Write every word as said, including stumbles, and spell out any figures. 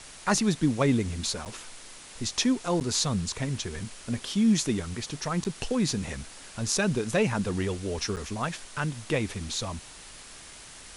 As he was bewailing himself, his two elder sons came to him and accused the youngest of trying to poison him, and said that they had the real water of life and gave him some.